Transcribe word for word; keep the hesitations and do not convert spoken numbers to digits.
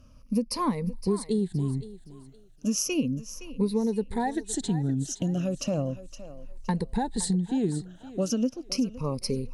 The time was evening. The scene was one of the private sitting rooms in the hotel, and the purpose in view was a little tea party.